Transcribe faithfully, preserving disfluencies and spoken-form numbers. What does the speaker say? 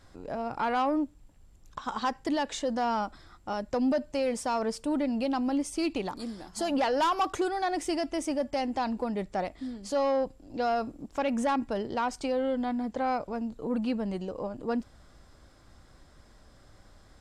Around ಹತ್ತು ಲಕ್ಷದ ತೊಂಬತ್ತೇಳು ಸಾವಿರ ಸ್ಟೂಡೆಂಟ್ಗೆ ನಮ್ಮಲ್ಲಿ ಸೀಟ್ ಇಲ್ಲ. ಸೊ ಎಲ್ಲಾ ಮಕ್ಳು ನನಗೆ ಸಿಗತ್ತೆ ಸಿಗತ್ತೆ ಅಂತ ಅನ್ಕೊಂಡಿರ್ತಾರೆ. So for example last year ನನ್ನ ಹತ್ರ ಒಂದು ಹುಡುಗಿ ಬಂದಿದ್ಲು. ಒಂದು